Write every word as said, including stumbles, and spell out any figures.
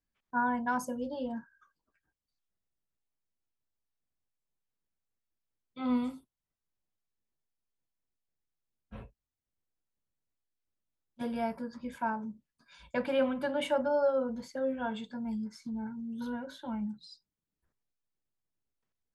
Ai, nossa, eu iria. Uhum. Ele é tudo que fala. Eu queria muito ir no show do, do Seu Jorge também, assim, é um dos meus sonhos.